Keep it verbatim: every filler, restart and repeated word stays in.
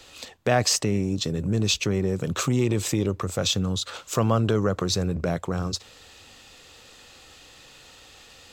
backstage and administrative and creative theater professionals from underrepresented backgrounds.